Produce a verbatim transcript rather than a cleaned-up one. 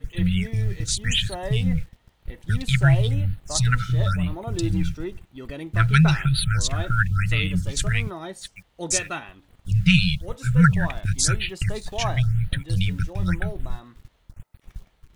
if you if you say if you say fucking shit when I'm on a losing streak, you're getting fucking banned, alright? So either say something nice or get banned. Or just stay quiet. You know, you just stay quiet and just enjoy the mold, man.